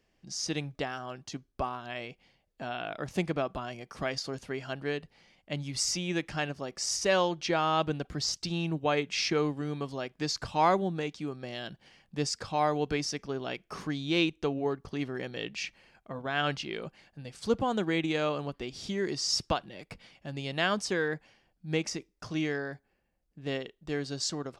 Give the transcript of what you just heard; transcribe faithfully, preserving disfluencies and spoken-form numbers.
sitting down to buy uh, or think about buying a Chrysler three hundred, and you see the kind of like sell job in the pristine white showroom of like, this car will make you a man. This car will basically like create the Ward Cleaver image around you. And they flip on the radio, and what they hear is Sputnik. And the announcer makes it clear that there's a sort of